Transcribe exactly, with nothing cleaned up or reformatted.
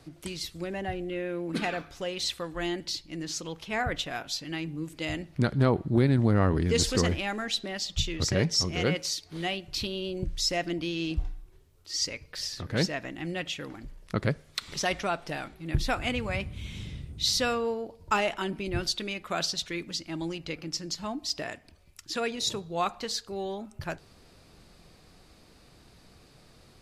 these women I knew had a place for rent in this little carriage house, and I moved in. No, no when and where are we in this was in Amherst, Massachusetts, okay. oh, and it's nineteen seventy-six okay. or seven. I'm not sure when. Okay. Because I dropped out, you know. So anyway, so I, unbeknownst to me, across the street was Emily Dickinson's homestead. So I used to walk to school, cut